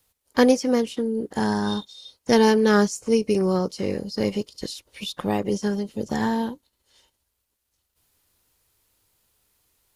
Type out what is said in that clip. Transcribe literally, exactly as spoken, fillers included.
I need to mention uh, that I'm not sleeping well too, so if you could just prescribe me something for that.